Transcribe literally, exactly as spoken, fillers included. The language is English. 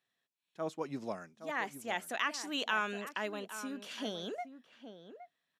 Tell us what you've learned. Tell yes, yes. Learned. So actually, yes, um, so actually, I went to um, Kane. I went to Kane.